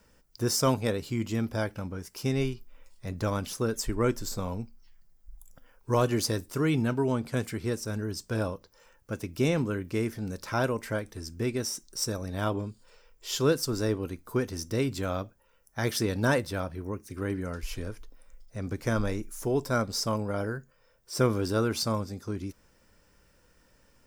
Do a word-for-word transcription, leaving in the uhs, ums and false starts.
This song had a huge impact on both Kenny and Don Schlitz, who wrote the song. Rogers had three number one country hits under his belt, but The Gambler gave him the title track to his biggest selling album. Schlitz was able to quit his day job, actually a night job, he worked the graveyard shift, and become a full-time songwriter. Some of his other songs include